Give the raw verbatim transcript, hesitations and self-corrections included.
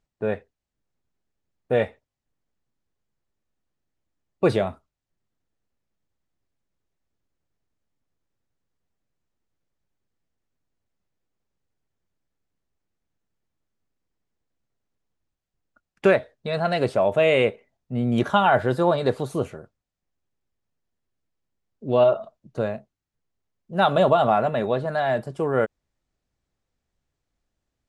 对对，不行。对，因为他那个小费，你你看二十，最后你得付四十。我对，那没有办法，在美国现在他就是